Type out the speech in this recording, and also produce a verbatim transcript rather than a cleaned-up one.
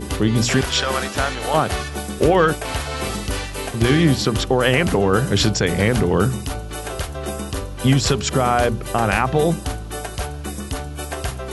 where you can stream the show anytime you want. Or do you subscribe, or and or I should say and or you subscribe on Apple,